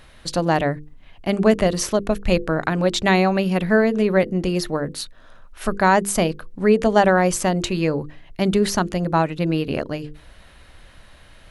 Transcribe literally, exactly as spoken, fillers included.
a letter, and with it a slip of paper on which Naomi had hurriedly written these words, "For God's sake, read the letter I send to you, and do something about it immediately."